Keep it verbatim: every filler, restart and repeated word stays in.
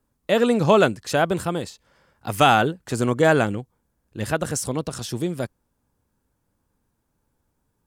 ארלינג הולנד, כשהיה בן חמש. אבל, כשזה נוגע לנו, לאחד החסכונות החשובים וה...